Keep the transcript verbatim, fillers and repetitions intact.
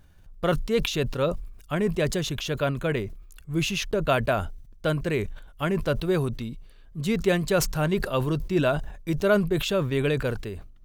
प्रत्येक क्षेत्र आणि त्याच्या शिक्षकांकडे विशिष्ट काटा, तंत्रे आणि तत्त्वे होती, जी त्यांच्या स्थानिक आवृत्तीला इतरांपेक्षा वेगळे करते.